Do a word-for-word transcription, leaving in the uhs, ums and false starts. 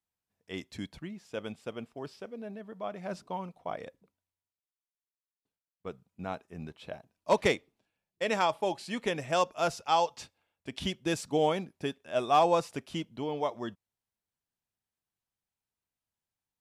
eight two three, seven seven four seven, and everybody has gone quiet. But not in the chat. Okay. Anyhow, folks, you can help us out to keep this going, to allow us to keep doing what we're doing.